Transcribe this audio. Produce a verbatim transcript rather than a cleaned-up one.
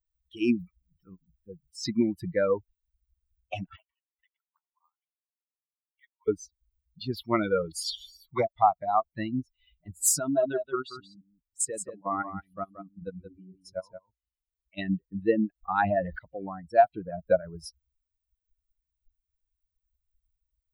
gave the, the signal to go, and I it was just one of those sweat pop out things. And some other person said the line from the movie itself. And then I had a couple lines after that that I was